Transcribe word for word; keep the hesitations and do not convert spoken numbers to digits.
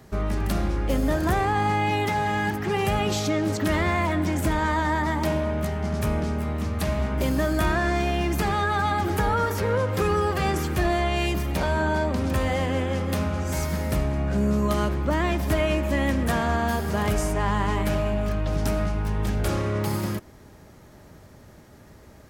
In the light of creation's grand design, in the lives of those who prove His faithfulness, who walk by faith and not by sight.